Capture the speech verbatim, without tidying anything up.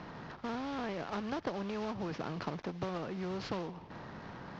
Hi, I'm not the only one who is uncomfortable. You also.